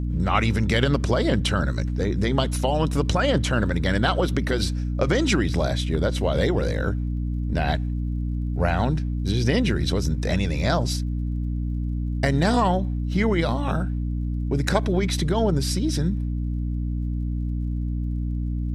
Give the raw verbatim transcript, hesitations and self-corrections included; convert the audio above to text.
not even get in the play-in tournament. They they might fall into the play-in tournament again, and that was because of injuries last year. That's why they were there in that round. It was just injuries. It wasn't anything else. And now, here we are, with a couple weeks to go in the season.